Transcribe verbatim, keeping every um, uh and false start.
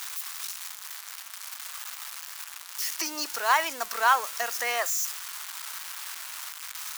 Ты неправильно брал эр тэ эс.